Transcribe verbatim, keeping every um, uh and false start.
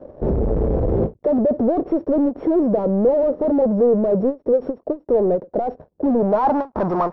Когда творчество не чуждо, новая форма взаимодействия с искусством, на этот раз кулинарным, продемонстрирована.